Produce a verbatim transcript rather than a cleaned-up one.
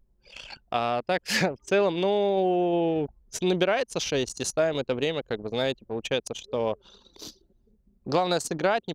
А так, в целом, ну, с набирается шесть, и ставим это время, как бы, знаете, получается, что главное сыграть, не